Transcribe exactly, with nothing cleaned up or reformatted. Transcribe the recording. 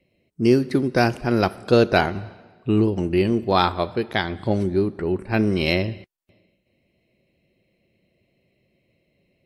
Nếu chúng ta thanh lập cơ tạng, luồng điển hòa hợp với càn khôn vũ trụ thanh nhẹ,